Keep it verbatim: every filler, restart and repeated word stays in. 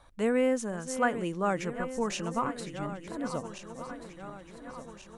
There is a slightly larger proportion of oxygen, that is all.